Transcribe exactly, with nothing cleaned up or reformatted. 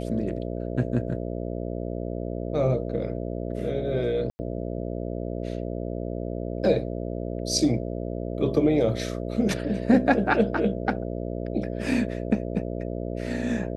nele. Ah, cara. É. É, sim, eu também acho.